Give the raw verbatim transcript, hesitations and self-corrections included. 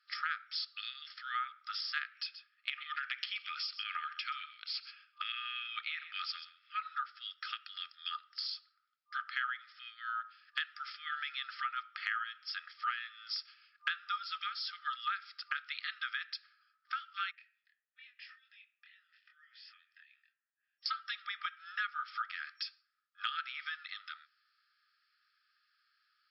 traps all throughout the set in order to keep us on our toes. Oh, it was a wonderful couple of months, preparing for and performing in front of parents and friends, and those of us who were left at the end of it felt like we had truly been through something. Something we would never forget, not even in the